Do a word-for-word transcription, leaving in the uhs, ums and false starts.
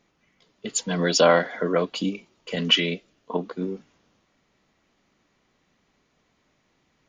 Its members are Hiroki, Kenji, Ogu.